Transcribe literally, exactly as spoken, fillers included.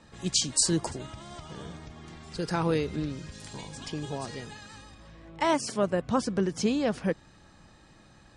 一起吃苦，嗯，所以他会嗯哦听话这样。As for the possibility of her